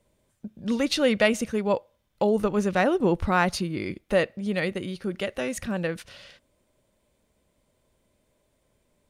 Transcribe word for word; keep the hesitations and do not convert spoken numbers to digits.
literally basically what all that was available prior to you, that, you know, that you could get those kind of